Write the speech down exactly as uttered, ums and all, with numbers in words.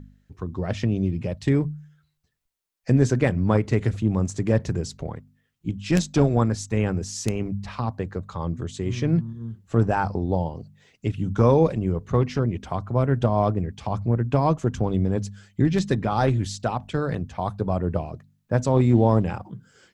progression you need to get to. And this, again, might take a few months to get to this point. You just don't want to stay on the same topic of conversation mm-hmm. for that long. If you go and you approach her and you talk about her dog and you're talking about her dog for twenty minutes, you're just a guy who stopped her and talked about her dog. That's all you are now.